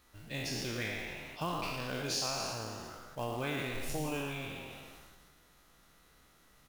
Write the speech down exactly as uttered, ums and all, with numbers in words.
into the ring, honking over beside her while waiting for the ring.